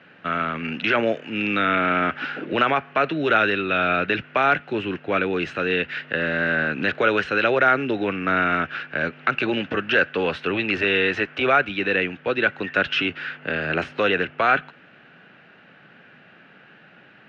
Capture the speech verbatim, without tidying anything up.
uh, diciamo un, una mappatura del, del parco sul quale voi state, eh, nel quale voi state lavorando, con, eh, anche con un progetto vostro. Quindi se, se ti va ti chiederei un po' di raccontarci eh, la storia del parco.